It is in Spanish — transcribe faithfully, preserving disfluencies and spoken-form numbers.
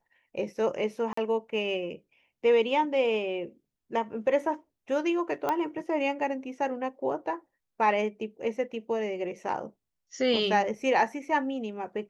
Eso, eso es algo que deberían de, las empresas, yo digo que todas las empresas deberían garantizar una cuota para el tip- ese tipo de egresado. O sea, Sí, decir, así sea mínima,